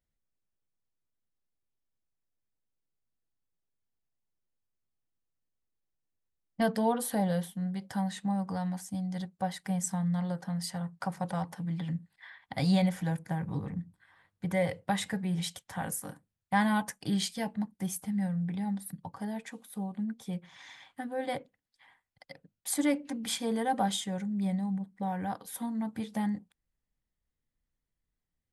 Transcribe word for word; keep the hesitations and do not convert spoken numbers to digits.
Ya doğru söylüyorsun. Bir tanışma uygulaması indirip başka insanlarla tanışarak kafa dağıtabilirim. Yani yeni flörtler bulurum. Bir de başka bir ilişki tarzı. Yani artık ilişki yapmak da istemiyorum biliyor musun? O kadar çok soğudum ki. Ya böyle sürekli bir şeylere başlıyorum yeni umutlarla. Sonra birden